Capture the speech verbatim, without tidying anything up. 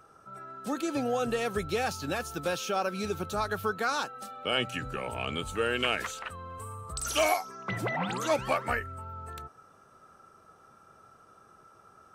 We're giving one to every guest, and that's the best shot of you the photographer got. Thank you, Gohan. That's very nice. Oh! Don't bite my...